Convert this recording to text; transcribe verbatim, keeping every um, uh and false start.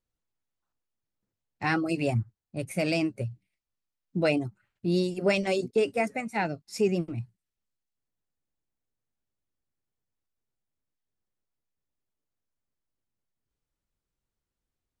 Ah, muy bien, excelente. Bueno, y bueno, ¿y qué, qué has pensado? Sí, dime.